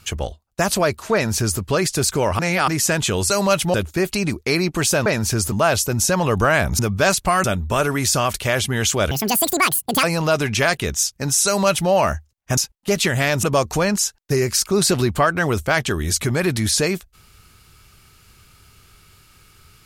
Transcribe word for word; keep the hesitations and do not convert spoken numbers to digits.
That's why Quince is the place to score high essentials so much more than fifty to eighty percent. Quince is the less than similar brands. The best part on buttery soft cashmere sweaters from just sixty bucks. Italian leather jackets and so much more. And get your hands about Quince. They exclusively partner with factories committed to safe,